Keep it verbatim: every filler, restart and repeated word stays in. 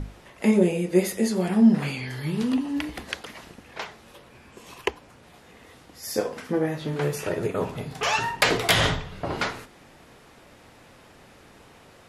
Anyway, this is what I'm wearing. So my bathroom is slightly open.